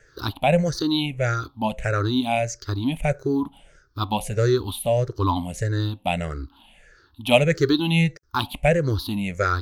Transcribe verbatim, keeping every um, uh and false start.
اکبر محسنی و با ترانه‌ای از کریم فکور و با صدای استاد غلام حسین بنان. جالبه که بدونید اکبر محسنی و